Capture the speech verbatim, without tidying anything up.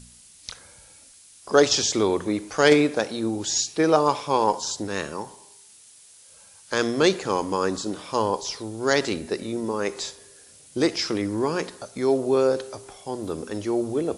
Gracious Lord, we pray that you will still our hearts now and make our minds and hearts ready that you might literally write your word upon them and your will